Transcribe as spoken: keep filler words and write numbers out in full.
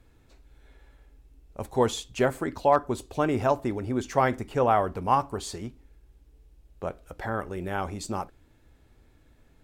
Of course, Jeffrey Clark was plenty healthy when he was trying to kill our democracy, but apparently now he's not.